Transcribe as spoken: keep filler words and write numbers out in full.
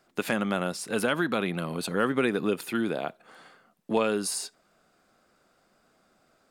The Phantom Menace, as everybody knows, or everybody that lived through that, was